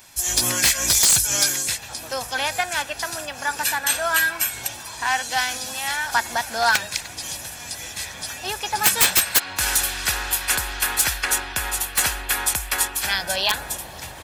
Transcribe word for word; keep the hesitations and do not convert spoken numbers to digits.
Tuh, kelihatan nggak kita mau nyebrang ke sana doang. Harganya empat bat doang. Yuk kita masuk. Nah, goyang.